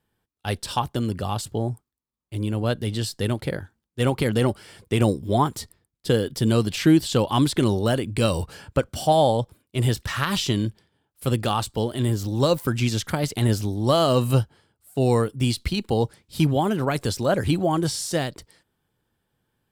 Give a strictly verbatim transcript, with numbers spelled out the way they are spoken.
I taught them the gospel, and you know what? They just, they don't care. They don't care. They don't, they don't want to, to know the truth. So I'm just going to let it go. But Paul, in his passion for the gospel and his love for Jesus Christ and his love for these people, he wanted to write this letter. He wanted to set